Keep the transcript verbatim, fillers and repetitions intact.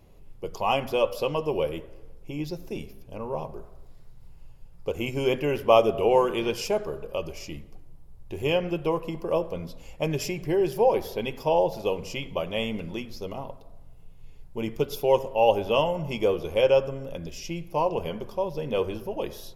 but climbs up some other way, he is a thief and a robber. But he who enters by the door is a shepherd of the sheep. To him the doorkeeper opens, and the sheep hear his voice, and he calls his own sheep by name and leads them out. When he puts forth all his own, he goes ahead of them, and the sheep follow him because they know his voice.